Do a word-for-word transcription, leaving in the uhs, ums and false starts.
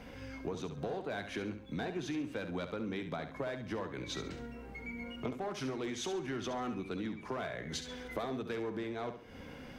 was a bolt-action, magazine-fed weapon made by Krag Jorgensen. Unfortunately, soldiers armed with the new Krags found that they were being out